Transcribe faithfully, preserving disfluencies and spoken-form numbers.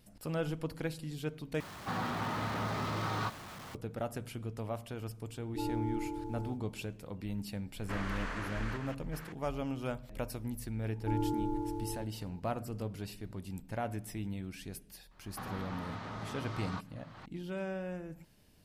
Co należy podkreślić, że tutaj te prace przygotowawcze rozpoczęły się już na długo przed objęciem przeze mnie urzędu, natomiast uważam, że pracownicy merytoryczni spisali się bardzo dobrze. Świebodzin tradycyjnie już jest przystrojony, myślę, że pięknie i że